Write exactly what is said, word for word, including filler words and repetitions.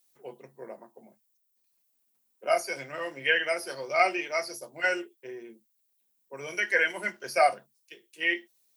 otros programas como este. Gracias de nuevo, Miguel. Gracias, Odali. Gracias, Samuel. Eh, ¿Por dónde queremos empezar? ¿Qué, qué,